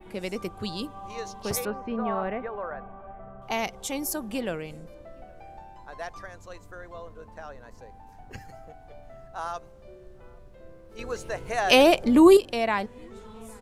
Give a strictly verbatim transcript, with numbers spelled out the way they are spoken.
che vedete qui, questo signore, è Chainsaw Gillerin. Uh, that translates very well into Italian, I say. um, he was the head. E lui era il